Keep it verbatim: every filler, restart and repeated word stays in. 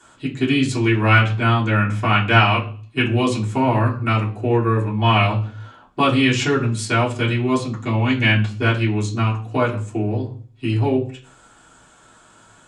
He could easily ride down there and find out. It wasn't far, not a quarter of a mile, but he assured himself that he wasn't going and that he was not quite a fool. He hoped